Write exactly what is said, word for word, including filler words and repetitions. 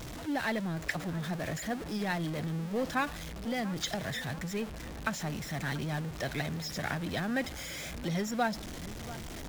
ለዓለም አቀፉ ማህበረሰብ ያለንን ቦታ ለመጨረሻ ጊዜ አሳይተናል ያሉት ጠቅላይ ሚኒስትር አብይ አህመድ ለህዝባቸው